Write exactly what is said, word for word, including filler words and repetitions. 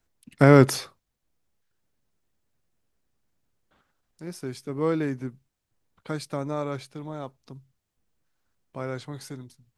Evet. Neyse işte böyleydi. Birkaç tane araştırma yaptım. Paylaşmak istedim.